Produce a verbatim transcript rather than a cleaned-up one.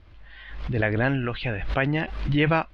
de la Gran Logia de España lleva